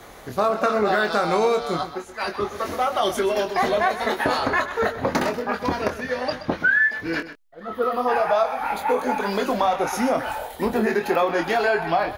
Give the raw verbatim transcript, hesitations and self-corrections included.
E fala que tá num lugar e tá no outro. Esse cara aqui tá com o Natal, o celular do celular tá fora assim, ó. Aí na feira na roda d'água, os porcos entram no meio do mato assim, ó. Não tem jeito de tirar, o neguinho é lerdo demais.